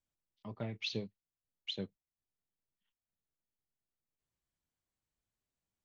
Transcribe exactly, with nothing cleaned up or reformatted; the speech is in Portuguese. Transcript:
Ok, percebo, percebo.